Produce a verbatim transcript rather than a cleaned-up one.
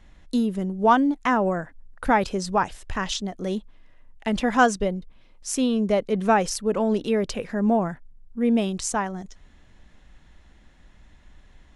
"Even one hour," cried his wife passionately, and her husband, seeing that advice would only irritate her more, remained silent.